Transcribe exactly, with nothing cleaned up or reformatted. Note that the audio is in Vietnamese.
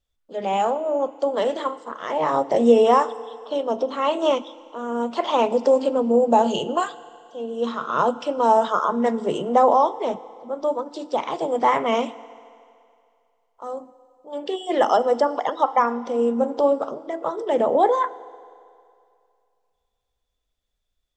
Lừa đảo tôi nghĩ không phải đâu, tại vì á khi mà tôi thấy nha, ờ, khách hàng của tôi khi mà mua bảo hiểm á thì họ khi mà họ nằm viện đau ốm nè thì bên tôi vẫn chi trả cho người ta mà. Ừ. Những cái lợi mà trong bản hợp đồng thì bên tôi vẫn đáp ứng đầy đủ hết á.